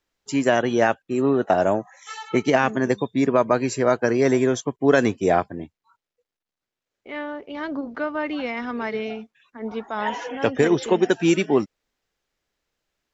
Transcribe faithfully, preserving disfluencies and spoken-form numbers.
चीज आ रही है आपकी, वो बता रहा हूँ। क्योंकि आपने हम्म। देखो पीर बाबा की सेवा करी है, लेकिन उसको पूरा नहीं किया आपने। यहाँ यहाँ गुग्गावाड़ी है हमारे, हाँ जी, पास तो ना फिर घर उसको के। भी तो पीर ही बोल